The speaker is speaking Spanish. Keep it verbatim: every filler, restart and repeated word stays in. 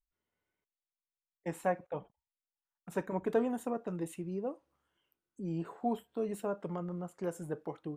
Exacto. O sea, como que todavía no estaba tan decidido y justo yo estaba tomando unas clases de portugués